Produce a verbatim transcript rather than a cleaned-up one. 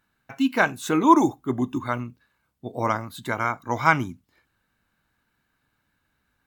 memperhatikan seluruh kebutuhan orang secara rohani.